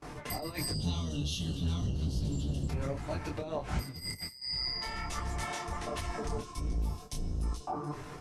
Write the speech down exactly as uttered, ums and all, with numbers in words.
I like the power, the sheer power comes in. You know, like the bell.